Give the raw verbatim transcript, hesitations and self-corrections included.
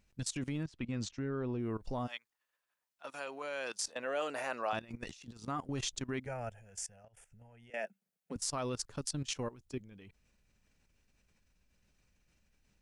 Mister Venus begins drearily replying, of her words in her own handwriting that she does not wish to regard herself, nor yet, when Silas cuts him short with dignity.